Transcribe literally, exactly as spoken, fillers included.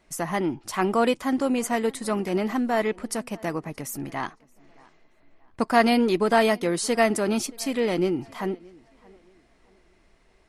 한 장거리 탄도미사일로 추정되는 한 발을 포착했다고 밝혔습니다. 북한은 이보다 약 열 시간 전인 십칠 일에는 단